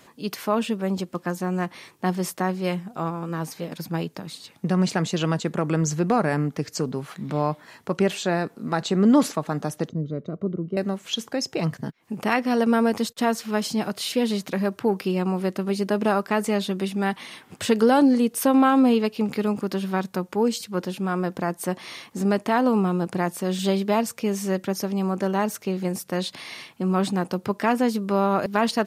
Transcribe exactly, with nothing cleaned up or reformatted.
i tworzy, będzie pokazane na wystawie o nazwie Rozmaitość. Domyślam się, że macie problem z wyborem tych cudów, bo po pierwsze macie mnóstwo fantastycznych rzeczy, a po drugie no wszystko jest piękne. Tak, ale mamy też czas właśnie odświeżyć trochę półki. Ja mówię, to będzie dobra okazja, żebyśmy przeglądli, co mamy i w jakim kierunku też warto pójść, bo też mamy pracę z metalu, mamy pracę rzeźbiarskie z pracowni modelarskiej, więc też można to pokazać, bo warsztat